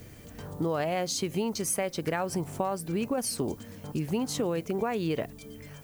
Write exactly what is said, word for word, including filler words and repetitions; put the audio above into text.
No oeste, vinte e sete graus em Foz do Iguaçu e vinte e oito em Guaíra.